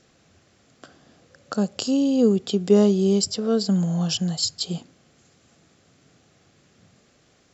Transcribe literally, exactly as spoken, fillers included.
какие у тебя есть возможности